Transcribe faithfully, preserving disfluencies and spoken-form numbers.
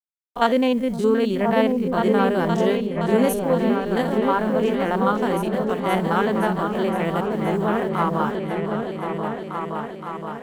பதினைந்து ஜூலை இரண்டாயிரத்தி பதினாறு அன்று யுனெஸ்கோவின் உலக பாரம்பரிய தளமாக அறிவிக்கப்பட்ட நாலந்தா பல்கலைக்கழகத்தின் நிறுவனர் ஆவார்.